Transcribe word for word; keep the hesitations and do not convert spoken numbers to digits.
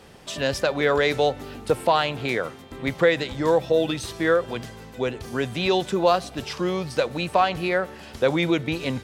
that we are able to find here. We pray that your Holy Spirit would, would reveal to us the truths that we find here, that we would be encouraged